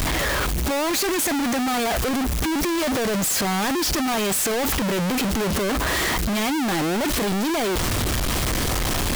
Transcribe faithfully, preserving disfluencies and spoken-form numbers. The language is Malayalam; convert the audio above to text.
പോഷക സമൃദ്ധമായ ഒരു പുതിയ തരം സ്വാദിഷ്ടമായ സോഫ്റ്റ് ബ്രെഡ് കിട്ടിയപ്പോ ഞാൻ നല്ല ത്രില്ലിലായി.